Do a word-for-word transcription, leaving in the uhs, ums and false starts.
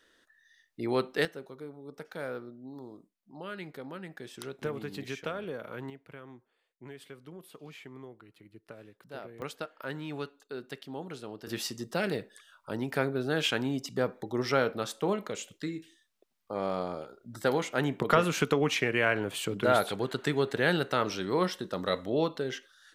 И вот это как бы такая, ну, маленькая-маленькая сюжетная Да, вот эти детали, они прям, ну, если вдуматься, очень много этих деталей, которые... Да, просто они вот э, таким образом, вот эти все детали, они как бы, знаешь, они тебя погружают настолько, что ты э, для того, что они... Показывают, что это очень реально все. Да, есть... как будто ты вот реально там живешь, ты там работаешь,